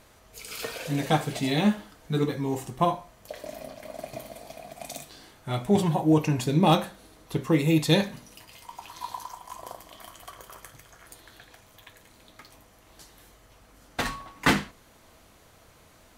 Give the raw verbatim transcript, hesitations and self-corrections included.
in the cafetiere, a little bit more for the pot. Uh, pour some hot water into the mug to preheat it.